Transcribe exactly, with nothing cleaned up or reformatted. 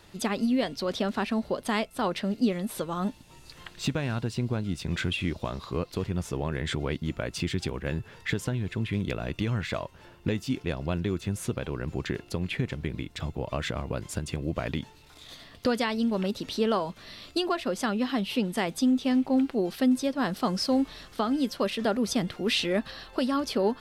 一家医院昨天发生火灾，造成一人死亡。西班牙的新冠疫情持续缓和，昨天的死亡人数为一百七十九人，是三月中旬以来第二少，累计两万六千四百多人不治，总确诊病例超过二十二万三千五百例。多家英国媒体披露，英国首相约翰逊在今天公布分阶段放松防疫措施的路线图时，会要求